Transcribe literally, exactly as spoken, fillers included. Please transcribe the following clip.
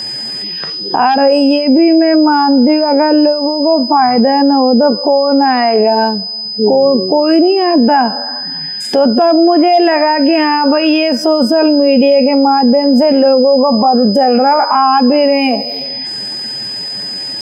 अरे ये भी मैं मानती हूँ, अगर लोगों को फायदा न हो तो कौन आएगा, को, कोई नहीं आता। तो तब मुझे लगा कि हाँ भाई ये सोशल मीडिया के माध्यम से लोगों को पता चल रहा है, आ भी रहे